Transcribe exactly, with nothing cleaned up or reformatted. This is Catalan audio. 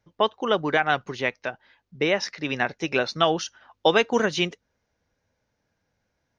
Pot col·laborar en el projecte, bé escrivint articles nous o bé corregint